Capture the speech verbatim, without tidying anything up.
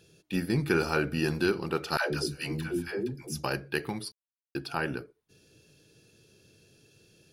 Die Winkelhalbierende unterteilt das Winkelfeld in zwei deckungsgleiche Teile.